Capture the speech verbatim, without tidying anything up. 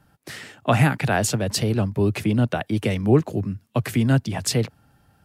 Og her kan der altså være tale om både kvinder, der ikke er i målgruppen, og kvinder, de har talt